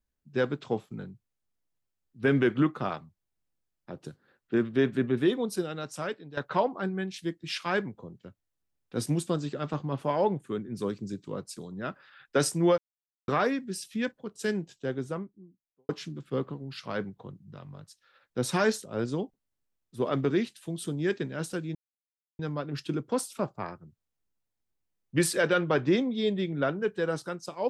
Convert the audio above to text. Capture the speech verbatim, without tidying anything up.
der Betroffenen, wenn wir Glück haben, hatte. Wir, wir, wir bewegen uns in einer Zeit, in der kaum ein Mensch wirklich schreiben konnte. Das muss man sich einfach mal vor Augen führen in solchen Situationen. Ja? Dass nur drei bis vier Prozent der gesamten deutschen Bevölkerung schreiben konnten damals. Das heißt also, so ein Bericht funktioniert in erster Linie mal im Stille-Post-Verfahren, bis er dann bei demjenigen landet, der das Ganze auf